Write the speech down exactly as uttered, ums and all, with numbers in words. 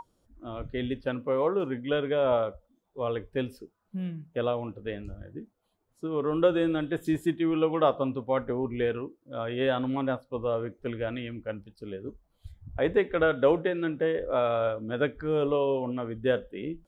వెళ్ళి చనిపోయేవాళ్ళు రెగ్యులర్గా వాళ్ళకి తెలుసు ఎలా ఉంటుంది అనేది. సో రెండోది ఏంటంటే సీసీటీవీలో కూడా అతనితో పాటు ఎవరు లేరు, ఏ అనుమానాస్పద వ్యక్తులు కానీ ఏం కనిపించలేదు. అయితే ఇక్కడ డౌట్ ఏంటంటే మెదక్లో ఉన్న విద్యార్థి